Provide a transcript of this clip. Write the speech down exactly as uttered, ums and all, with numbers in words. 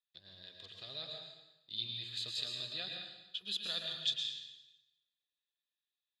portalach i innych social mediach, żeby sprawdzić, czy